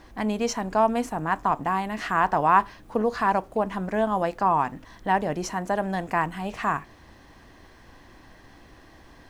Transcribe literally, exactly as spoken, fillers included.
อันนี้ดิฉันก็ไม่สามารถตอบได้นะคะแต่ว่าคุณลูกค้ารบกวนทำเรื่องเอาไว้ก่อนแล้วเดี๋ยวดิฉันจะดำเนินการให้ค่ะ